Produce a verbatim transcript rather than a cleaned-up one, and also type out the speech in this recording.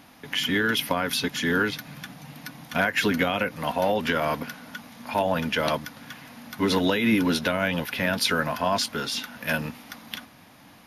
six years, five, six years. I actually got it in a haul job, hauling job. It was a lady who was dying of cancer in a hospice, and